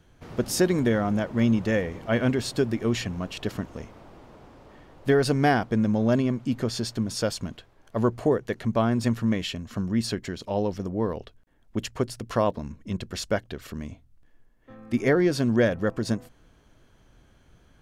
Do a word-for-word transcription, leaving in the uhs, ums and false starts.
But sitting there on that rainy day, I understood the ocean much differently. There is a map in the Millennium Ecosystem Assessment, a report that combines information from researchers all over the world, which puts the problem into perspective for me. The areas in red represent